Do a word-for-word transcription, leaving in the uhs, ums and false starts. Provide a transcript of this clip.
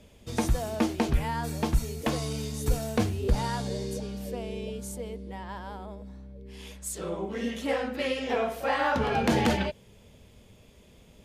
It's the reality face, the reality, face it now. So we can be a family.